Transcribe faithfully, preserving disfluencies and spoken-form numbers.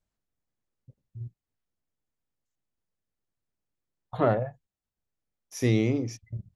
É. Sim, sim.